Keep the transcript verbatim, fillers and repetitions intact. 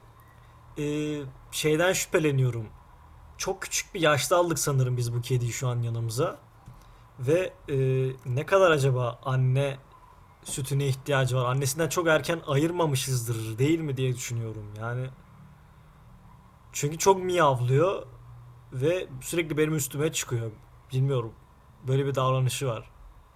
Ee, şeyden şüpheleniyorum. Çok küçük bir yaşta aldık sanırım biz bu kediyi şu an yanımıza. Ve e, ne kadar acaba anne sütüne ihtiyacı var? Annesinden çok erken ayırmamışızdır değil mi diye düşünüyorum. Yani çünkü çok miyavlıyor ve sürekli benim üstüme çıkıyor. Bilmiyorum. Böyle bir davranışı var.